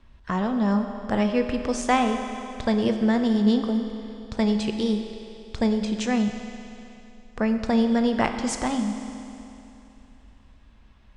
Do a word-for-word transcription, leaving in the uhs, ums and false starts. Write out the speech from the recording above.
I don't know, but I hear people say, plenty of money in England, plenty to eat, plenty to drink. Bring plenty money back to Spain.